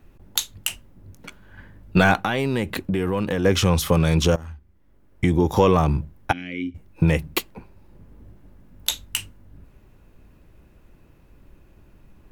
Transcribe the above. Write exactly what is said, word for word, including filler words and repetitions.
Na I N E C dey run elections for Naija. You go call am I N E C.